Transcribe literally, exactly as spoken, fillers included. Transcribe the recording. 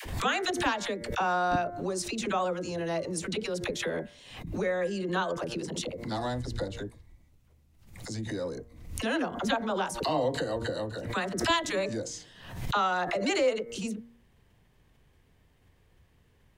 Ryan Fitzpatrick uh, was featured all over the internet in this ridiculous picture where he did not look like he was in shape. Not Ryan Fitzpatrick. Ezekiel Elliott. No, no, no. I'm talking about last week. Oh, okay, okay, okay. Ryan Fitzpatrick yes. uh, admitted he's